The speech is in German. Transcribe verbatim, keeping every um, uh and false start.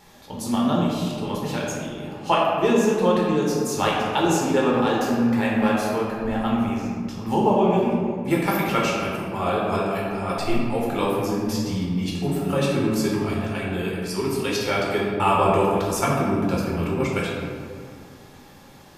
Und zum anderen ich, Thomas Michalski. Hoi, wir sind heute wieder zu zweit, alles wieder beim Alten, kein Weibsvolk mehr anwesend. Und worüber wollen wir reden? Wir Kaffeeklatschen einfach mal, weil ein paar Themen aufgelaufen sind, die nicht umfangreich genug sind, um eine eigene Episode zu rechtfertigen, aber doch interessant genug, dass wir mal drüber sprechen.